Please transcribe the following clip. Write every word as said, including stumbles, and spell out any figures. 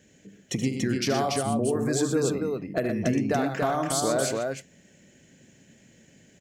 To get, to get your, your jobs, jobs more visibility, visibility at Indeed dot com slash